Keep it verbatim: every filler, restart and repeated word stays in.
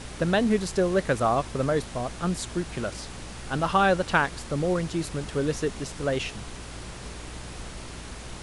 The men who distill liquors are, for the most part, unscrupulous, and the higher the tax, the more inducement to illicit distillation.